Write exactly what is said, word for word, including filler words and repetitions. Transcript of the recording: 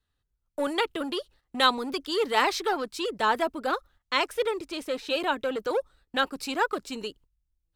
ఉన్నట్టుండి నా ముందుకి ర్యాష్గా వచ్చి దాదాపుగా యాక్సిడెంట్ చేసే షేర్ ఆటోలతో నాకు చిరాకొచ్చింది.